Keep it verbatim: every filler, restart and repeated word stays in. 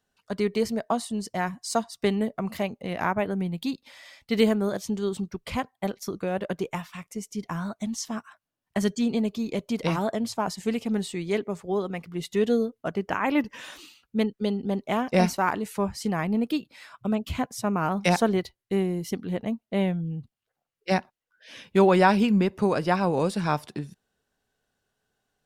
Og det er jo det, som jeg også synes er så spændende omkring øh, arbejdet med energi. Det er det her med, at sådan, du ved, sådan, du kan altid gøre det, og det er faktisk dit eget ansvar. Altså din energi er dit ja. eget ansvar. Selvfølgelig kan man søge hjælp og få råd, og man kan blive støttet, og det er dejligt. Men, men man er ja. ansvarlig for sin egen energi, og man kan så meget, ja. så lidt, øh, simpelthen. Ikke? Øhm. Ja, jo, og jeg er helt med på, at jeg har jo også haft... Øh,